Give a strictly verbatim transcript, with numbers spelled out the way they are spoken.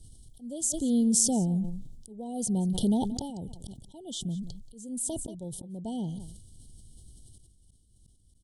And this being so, the wise men cannot doubt that punishment is inseparable from the bath.